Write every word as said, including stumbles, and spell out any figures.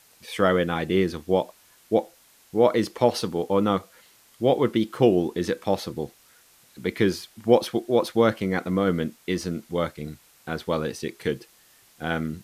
throw in ideas of what what what is possible, or no, what would be cool. Is it possible? Because what's what's working at the moment isn't working as well as it could. Um,